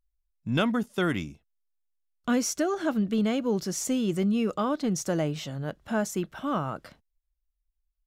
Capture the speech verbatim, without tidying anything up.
Number thirty. I still haven't been able to see the new art installation at Percy Park.